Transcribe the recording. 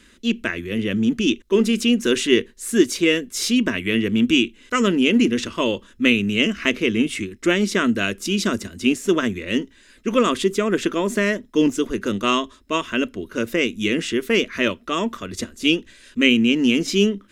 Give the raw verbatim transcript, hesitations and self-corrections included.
一百元人民币，公积金则是四千七百元人民币。到了年底的时候，每年还可以领取专项的绩效奖金四万元。如果老师教的是高三，工资会更高，包含了补课费、延时费，还有高考的奖金，每年年薪